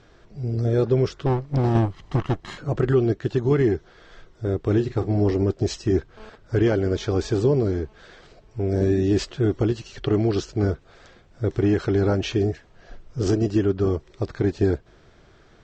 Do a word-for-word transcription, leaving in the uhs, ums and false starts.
Я думаю, что ну, тут, тут определенные категории э, политиков мы можем отнести реальное начало сезона. И, э, есть политики, которые мужественно э, приехали раньше, за неделю до открытия